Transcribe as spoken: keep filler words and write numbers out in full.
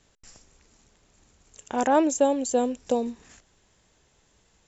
арам зам зам том